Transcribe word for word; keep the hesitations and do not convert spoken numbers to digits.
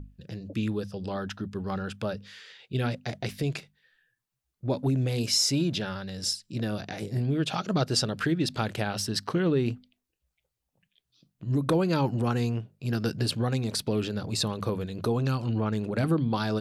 and be with a large group of runners. But, you know, I, I think what we may see, John, is, you know, I, and we were talking about this on our previous podcast, is clearly going out running, you know, the, this running explosion that we saw in COVID, and going out and running whatever mileage